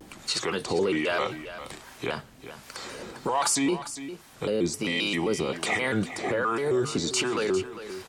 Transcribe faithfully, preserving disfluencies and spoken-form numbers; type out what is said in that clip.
She's gonna totally yeah, yeah, yeah. Roxy is the was a Cairn Terrier. She's a cheerleader.